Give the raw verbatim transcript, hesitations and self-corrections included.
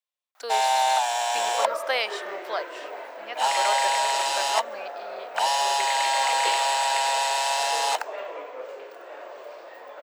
То есть ты не по-настоящему плачешь. Нет, наоборот, они просто огромные и нечего быть.